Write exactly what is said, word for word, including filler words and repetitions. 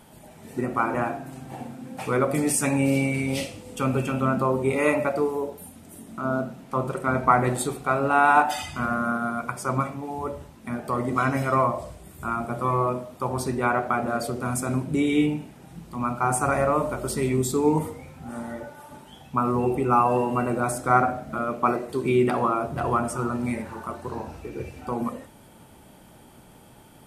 Bina pada. Kalau kami sangi contoh-contohnya tahu G N katu uh, tahu terkali pada Yusuf Kalla, uh, Aksa Mahmud, uh, tahu gimana ngero, uh, katu tokoh sejarah pada Sultan Hasanuddin, Makassar ero, katu se Yusuf, uh, Malu Pilau Madagaskar, uh, paletui dakwah dakwah selenge kakuro, gitu.